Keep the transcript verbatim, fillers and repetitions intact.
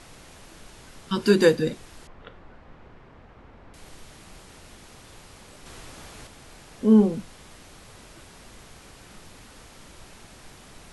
啊，对对对。嗯。